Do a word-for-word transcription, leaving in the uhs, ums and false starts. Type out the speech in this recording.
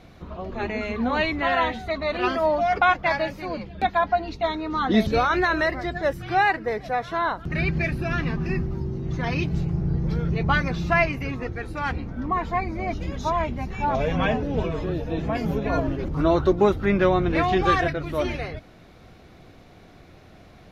care noi ne Severinu, partea de sud, ca pe niște animale. Doamna merge pe scări, deci așa. Trei persoane, atât. Și aici ne bagă șaizeci de persoane. Numai șaizeci, vai de cap. E mai mult, mai mult. Un autobuz plin de oameni de cincizeci de persoane.